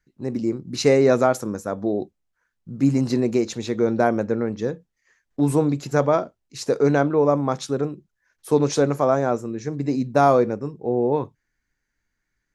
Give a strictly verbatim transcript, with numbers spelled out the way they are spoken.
Ne bileyim bir şeye yazarsın mesela bu bilincini geçmişe göndermeden önce. Uzun bir kitaba işte önemli olan maçların sonuçlarını falan yazdın düşün. Bir de iddia oynadın. Oo,